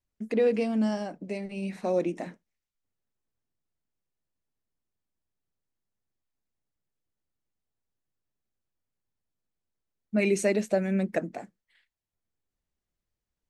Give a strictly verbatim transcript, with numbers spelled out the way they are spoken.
Creo que es una de mis favoritas. Miley Cyrus también me encanta.